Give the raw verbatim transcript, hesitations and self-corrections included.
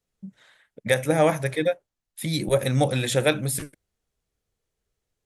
جات لها واحده كده، في و- الم... اللي شغال مس-